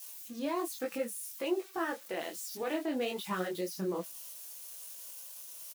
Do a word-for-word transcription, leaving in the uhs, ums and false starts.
Yes, because think about this. What are the main challenges for most